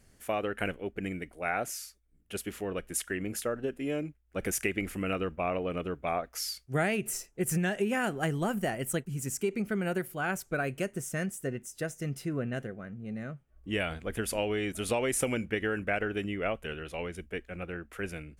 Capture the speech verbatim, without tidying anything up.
father kind of opening the glass just before like the screaming started at the end, like escaping from another bottle, another box. Right. It's not, yeah, I love that. It's like he's escaping from another flask, but I get the sense that it's just into another one, you know? Yeah, like there's always there's always someone bigger and badder than you out there. There's always a big another prison